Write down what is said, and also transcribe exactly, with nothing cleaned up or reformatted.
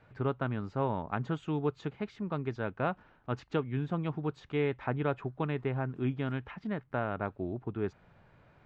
들었다면서 안철수 후보 측 핵심 관계자가 직접 윤석열 후보 측의 단일화 조건에 대한 의견을 타진했다라고 보도했습니다.